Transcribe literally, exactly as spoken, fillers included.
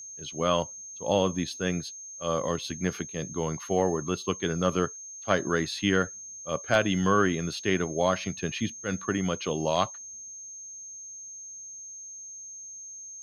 as well. So all of these things uh, are significant going forward. Let's look at another tight race here. Uh, Patty Murray in the state of Washington. She's been pretty much a lock.